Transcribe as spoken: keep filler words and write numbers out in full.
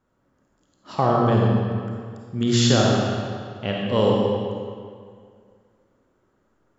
Harman, Misha, and O.